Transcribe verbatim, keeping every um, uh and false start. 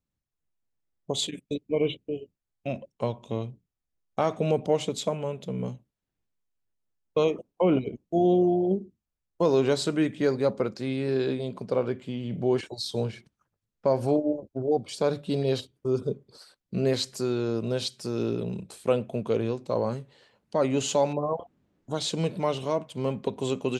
Consigo fazer várias coisas. Hum, ok. Ah, com uma posta de salmão também. Ok. Olha, o... Olha, eu já sabia que ia ligar para ti e encontrar aqui boas soluções. Pá, vou, vou apostar aqui neste, neste, neste frango com caril, está bem? Pá, e o salmão vai ser muito mais rápido, mesmo para cozer coisas